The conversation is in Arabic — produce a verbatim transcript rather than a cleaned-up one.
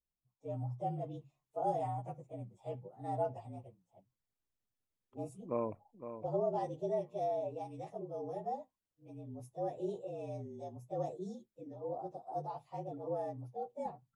هي مهتمه بيه، فاه يعني اعتقد كانت بتحبه، انا ارجح انها كانت بتحبه. ماشي. اه اه فهو بعد كده ك... يعني دخلوا بوابه من المستوى ايه، المستوى اي اللي هو أض- اضعف حاجه اللي هو المستوى بتاعه.